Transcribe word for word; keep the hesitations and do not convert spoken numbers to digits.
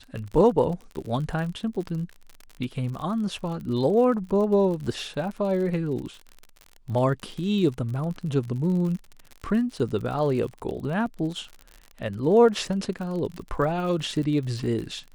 And Bobo, the one-time simpleton, became on the spot Lord Bobo of the Sapphire Hills, Marquis of the Mountains of the Moon, Prince of the Valley of Golden Apples, and Lord Sensical of the proud city of Ziz.